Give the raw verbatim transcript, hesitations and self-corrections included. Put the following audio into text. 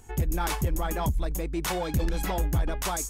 At night, then right off like baby boy on his low, ride up bike